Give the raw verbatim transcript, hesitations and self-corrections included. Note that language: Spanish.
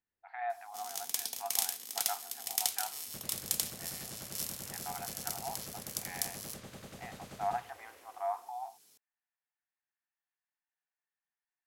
La gente, bueno, obviamente trata de sacarte esa información eh, siempre a beneficio de los dos, así que eso, la verdad es que a mi último trabajo